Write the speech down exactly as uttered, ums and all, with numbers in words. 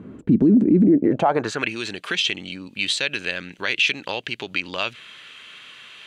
people, even, even you're, you're talking to somebody who isn't a Christian and you, you said to them, right, shouldn't all people be loved?